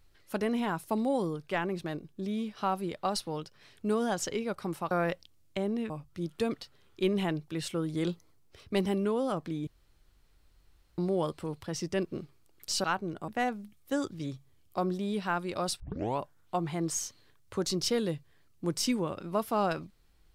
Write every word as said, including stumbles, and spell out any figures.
For den her formodede gerningsmand, Lee Harvey Oswald, nåede altså ikke at komme fra Anne og blive dømt, inden han blev slået ihjel. Men han nåede at blive mordet på præsidenten. Så retten, og hvad ved vi om Lee Harvey Oswald, om hans potentielle motiver? Hvorfor